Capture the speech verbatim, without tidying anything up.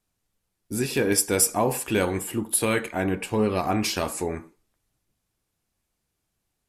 Sicher ist das Aufklärungsflugzeug eine teure Anschaffung.